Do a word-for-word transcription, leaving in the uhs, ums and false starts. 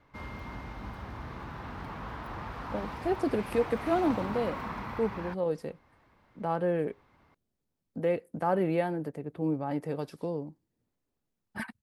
어, 캐릭터들을 귀엽게 표현한 건데, 그걸 보고서 이제 나를, 내, 나를 이해하는데 되게 도움이 많이 돼가지고,